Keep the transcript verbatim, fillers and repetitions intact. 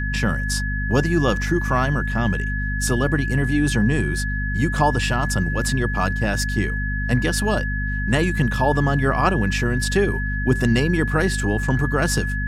Insurance. Whether you love true crime or comedy, celebrity interviews or news, you call the shots on what's in your podcast queue. And guess what? Now you can call them on your auto insurance too with the Name Your Price tool from Progressive.